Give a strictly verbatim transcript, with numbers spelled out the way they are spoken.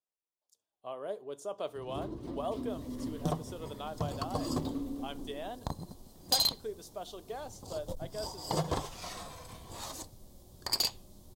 All right, what's up, everyone? Welcome to an episode of the nine by nine. I'm Dan, technically the special guest, but I guess it's